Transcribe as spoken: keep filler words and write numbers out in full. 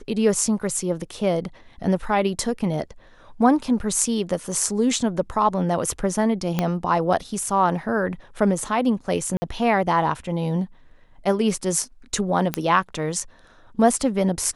the idiosyncrasy of the kid, and the pride he took in it, one can perceive that the solution of the problem that was presented to him by what he saw and heard from his hiding place in the pear that afternoon, at least as to one of the actors, must have been obscure